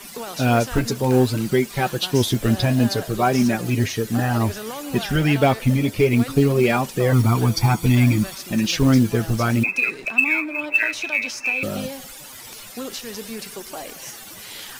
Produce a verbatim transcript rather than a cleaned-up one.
uh, principals and great Catholic school superintendents are providing that leadership now. It's really about communicating clearly out there about what's happening and, and ensuring that they're providing... Am I in the right place? Should I just stay uh, here? Wiltshire is a beautiful place.